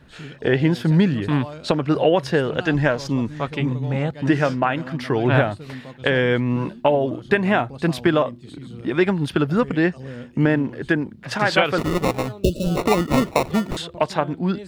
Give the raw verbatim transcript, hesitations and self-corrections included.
øh, hendes familie, mm. som er blevet overtaget af den her sådan, fucking mad, det her mind control ja. her. Øhm, og den her, den spiller, jeg ved ikke om den spiller videre på det, men den tager i hvert fald og tager den ud